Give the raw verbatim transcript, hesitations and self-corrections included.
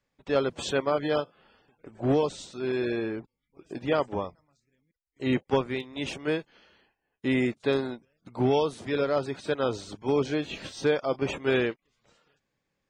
ale przemawia głos y, diabła. I powinniśmy, i ten głos wiele razy chce nas zburzyć, chce, abyśmy